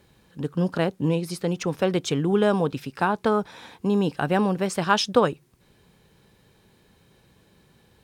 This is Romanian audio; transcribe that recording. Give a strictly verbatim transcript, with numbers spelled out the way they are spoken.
Deci nu cred, nu există niciun fel de celulă modificată, nimic. Aveam un V S H doi.